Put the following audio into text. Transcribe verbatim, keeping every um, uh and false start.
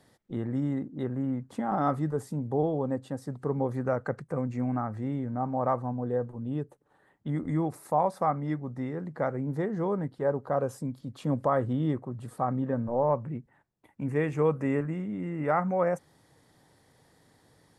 Ele, ele tinha a vida assim boa, né? Tinha sido promovido a capitão de um navio, namorava uma mulher bonita. E, e o falso amigo dele, cara, invejou, né? Que era o cara assim que tinha um pai rico, de família nobre, invejou dele e armou essa